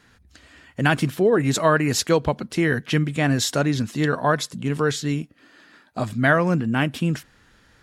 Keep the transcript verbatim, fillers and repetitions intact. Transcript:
In nineteen forty, he's already a skilled puppeteer. Jim began his studies in theater arts at the University of Maryland in nineteen forty.